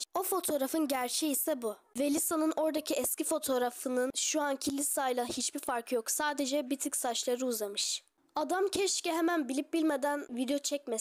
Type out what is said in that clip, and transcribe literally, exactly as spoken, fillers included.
O fotoğrafın gerçeği ise bu. Ve Lisa'nın oradaki eski fotoğrafının şu anki Lisa'yla hiçbir farkı yok. Sadece bir tık saçları uzamış. Adam keşke hemen bilip bilmeden video çekmese.